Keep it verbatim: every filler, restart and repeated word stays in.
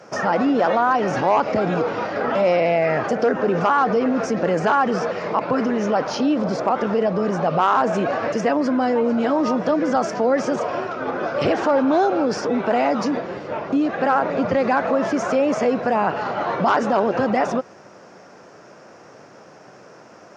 Faria, Lions, Rotary, é, setor privado, aí muitos empresários, apoio do Legislativo, dos quatro vereadores da base. Fizemos uma reunião, juntamos as forças, reformamos um prédio e para entregar com eficiência aí para a base da Rotan décima.